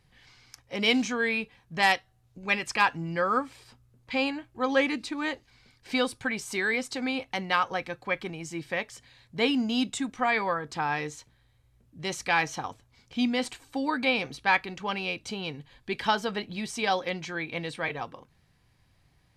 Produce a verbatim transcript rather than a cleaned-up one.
An injury that, when it's got nerve pain related to it, feels pretty serious to me and not like a quick and easy fix. They need to prioritize this guy's health. He missed four games back in twenty eighteen because of a U C L injury in his right elbow.